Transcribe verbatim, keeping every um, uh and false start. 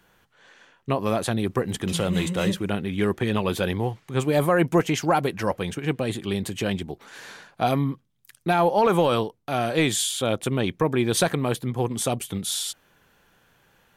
Not that that's any of Britain's concern these days. We don't need European olives anymore because we have very British rabbit droppings, which are basically interchangeable. Um, now, olive oil uh, is, uh, to me, probably the second most important substance